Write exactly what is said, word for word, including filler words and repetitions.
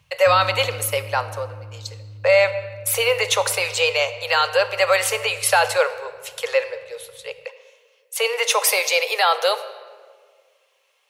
Devam edelim mi sevgili Anlatamadım dinleyicilerim? Ee, senin de çok seveceğine inandığım, bir de böyle seni de yükseltiyorum bu fikirlerimle biliyorsun sürekli. Senin de çok seveceğine inandığım